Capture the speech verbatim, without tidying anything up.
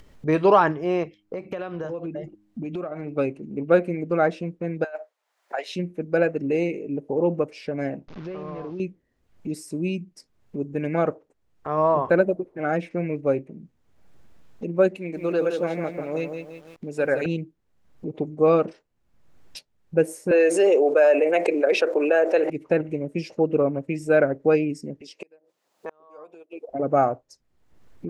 بيدور عن ايه ايه الكلام هو ده؟ بيدور, بيدور عن الفايكنج. الفايكنج دول عايشين فين بقى؟ عايشين في البلد اللي ايه اللي في اوروبا في الشمال، زي اه النرويج والسويد والدنمارك. اه الثلاثه دول كان عايش فيهم الفايكنج. الفايكنج دول يا دول يا باشا باشا هم هم كانوا كانوا ايه؟ ايه مزارعين مزارعين وتجار. بس زهقوا بقى، اللي هناك العيشة كلها تلج في تلج، مفيش خضرة، مفيش زرع كويس، مفيش كده. اه بيقعدوا يغيروا على بعض،